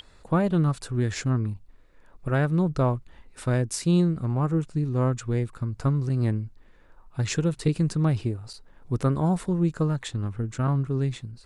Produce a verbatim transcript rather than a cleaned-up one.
quiet enough to reassure me, but I have no doubt if I had seen a moderately large wave come tumbling in, I should have taken to my heels, with an awful recollection of her drowned relations.